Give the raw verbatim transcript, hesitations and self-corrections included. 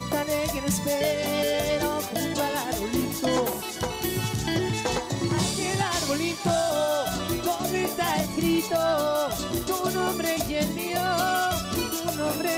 다 내게는 spero con ballare un litto, anche l'arbolito dove está escrito tu nombre y el mío, tu nombre